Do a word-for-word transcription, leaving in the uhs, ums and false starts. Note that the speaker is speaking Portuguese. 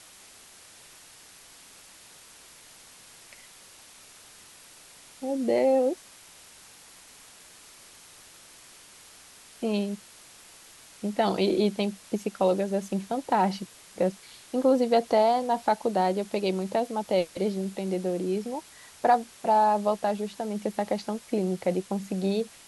Meu Deus. Sim. Então, e, e tem psicólogas assim fantásticas. Inclusive, até na faculdade eu peguei muitas matérias de empreendedorismo para para voltar justamente essa questão clínica, de conseguir